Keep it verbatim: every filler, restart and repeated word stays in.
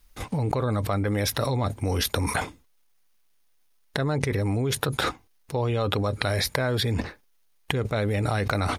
on koronapandemiasta omat muistomme. Tämän kirjan muistot pohjautuvat lähes täysin työpäivien aikana